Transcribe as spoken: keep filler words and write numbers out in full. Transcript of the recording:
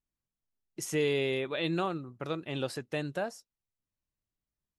Se, eh, no, no, perdón, en los setentas